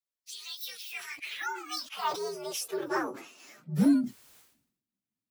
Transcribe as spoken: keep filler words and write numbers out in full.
Превратился в огромный корейный штурвал. Бум!